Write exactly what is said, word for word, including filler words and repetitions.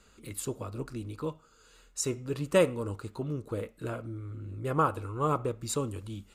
e il suo quadro clinico. Se ritengono che comunque la, mh, mia madre non abbia bisogno di